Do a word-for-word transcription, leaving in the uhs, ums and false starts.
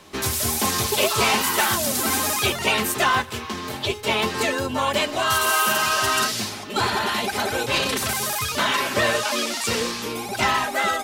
It can't stop, it can't stop, it can't do more than walk. My Karubi, my Ruby too.